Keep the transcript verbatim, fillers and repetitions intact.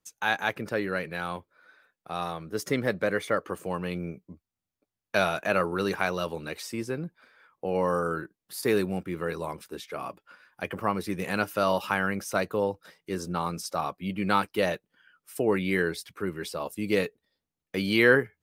I, I can tell you right now, um, this team had better start performing uh, at a really high level next season, or Staley won't be very long for this job. I can promise you the N F L hiring cycle is nonstop. You do not get four years to prove yourself. You get a year,